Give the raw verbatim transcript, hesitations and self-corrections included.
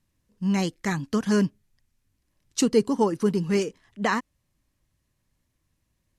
ngày càng tốt hơn. Chủ tịch Quốc hội Vương Đình Huệ đã